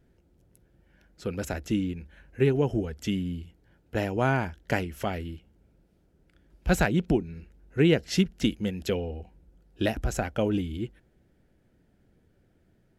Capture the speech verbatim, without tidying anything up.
ส่วนภาษาจีนเรียกว่าหัวจีแปลว่าไก่ไฟภาษาญี่ปุ่นเรียกชิปจิเมนโจและภาษาเกาหลี